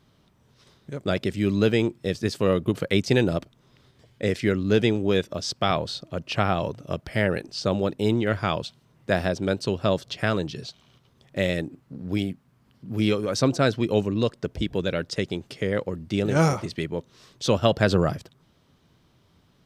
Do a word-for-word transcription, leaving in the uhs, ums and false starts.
Yep. Like if you're living, if it's for a group for eighteen and up, if you're living with a spouse, a child, a parent, someone in your house that has mental health challenges, and we we sometimes we overlook the people that are taking care or dealing yeah. with these people. So help has arrived.